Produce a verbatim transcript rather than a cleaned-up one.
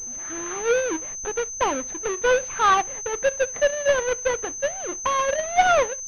ใช่ก็จะแต่งชุดเป็นเจ้าชายแล้วก็จะขึ้นเรือมาเจอกับเจ้าหญิงแอเรียล